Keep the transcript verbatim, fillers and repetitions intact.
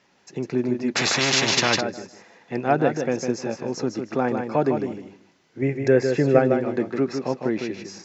including depreciation charges, and other expenses have also declined accordingly, with the streamlining of the group's operations.